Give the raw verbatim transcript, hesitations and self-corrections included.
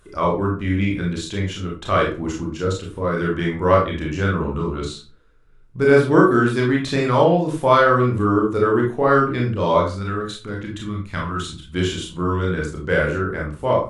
The outward beauty and distinction of type which would justify their being brought into general notice. But as workers, they retain all the fire and verve that are required in dogs that are expected to encounter such vicious vermin as the badger and the fox.